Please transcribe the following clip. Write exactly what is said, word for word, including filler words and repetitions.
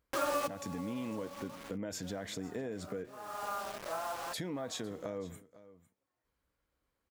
not to demean what the, the message actually is, but too much of, of